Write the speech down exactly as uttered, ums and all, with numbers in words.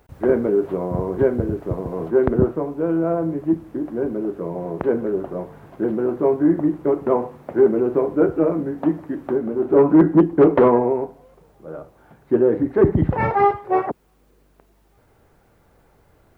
J'aime le son, j'aime le son, j'aime le son de la musique, j'aime le son, j'aime le son, j'aime le son du mi-temps, j'aime le son de la musique, j'aime le son du mi-temps. Voilà, c'est la succès qui